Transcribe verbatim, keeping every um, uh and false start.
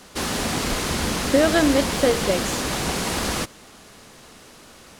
Höre mit Feldwechsel.